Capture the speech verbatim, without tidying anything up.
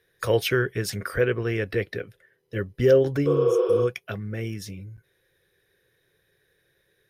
Culture is incredibly addictive. Their buildings look amazing.